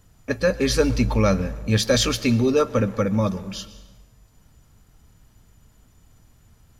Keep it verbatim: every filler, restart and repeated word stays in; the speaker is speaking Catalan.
La coberta és denticulada i està sostinguda per permòdols.